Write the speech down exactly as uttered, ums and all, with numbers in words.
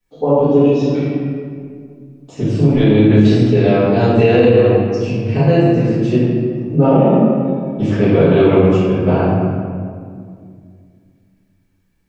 Trois peut-être, je sais plus. C'est fou, le, le film qui avait un intérêt dans toute une planète était foutu. Bah ouais. Il ferait bah, l'Olympique de Paris.